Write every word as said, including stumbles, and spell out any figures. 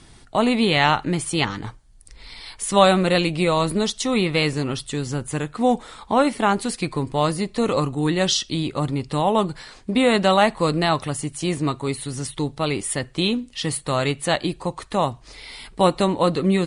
Olivierea Messiaena. Svojom religioznošću i vezanošću za crkvu, ovaj francuski kompozitor, orguljaš i ornitolog bio je daleko od neoklasicizma koji su zastupali Satie, Šestorica i Cocteau, potom od